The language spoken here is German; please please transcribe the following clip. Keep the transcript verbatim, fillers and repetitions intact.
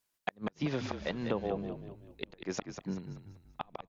eine massive Veränderung in der gesamten Arbeit